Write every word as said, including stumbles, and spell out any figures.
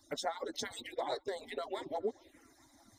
a child to change a lot of things. You know, when, when